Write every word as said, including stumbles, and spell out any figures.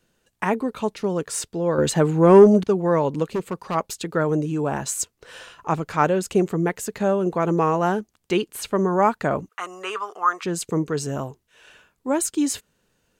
Agricultural explorers have roamed the world looking for crops to grow in the U S. Avocados came from Mexico and Guatemala, dates from Morocco, and navel oranges from Brazil. Ruskey's